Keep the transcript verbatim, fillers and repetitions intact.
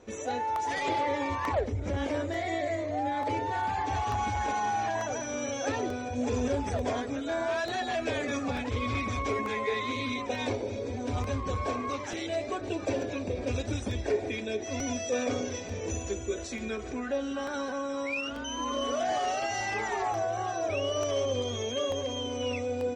కొట్టుకొచ్చినప్పుడల్లా